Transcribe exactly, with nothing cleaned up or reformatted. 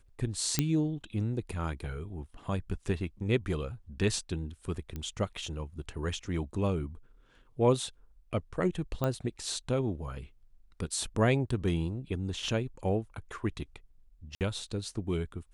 Concealed in the cargo of hypothetic nebula destined for the construction of the terrestrial globe was a protoplasmic stowaway that sprang to being in the shape of a critic, just as the work of